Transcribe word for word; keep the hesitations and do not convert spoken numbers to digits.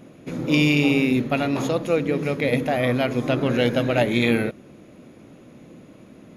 Y para nosotros yo creo que esta es la ruta correcta para ir